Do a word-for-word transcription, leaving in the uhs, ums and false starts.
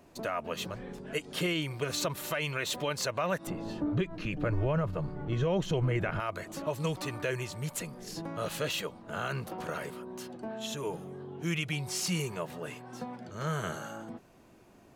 establishment. It came with some fine responsibilities, bookkeeping one of them. He's also made a habit of noting down his meetings, official and private. So, who'd he been seeing of late? Ah.